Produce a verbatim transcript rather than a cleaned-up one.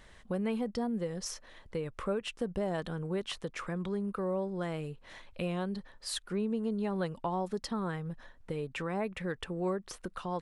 When they had done this, they approached the bed on which the trembling girl lay, and, screaming and yelling all the time, they dragged her towards the cauldron.